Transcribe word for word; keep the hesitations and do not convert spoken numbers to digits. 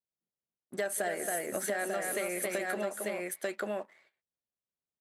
Ya sabes, o sea, no sé, estoy como, estoy como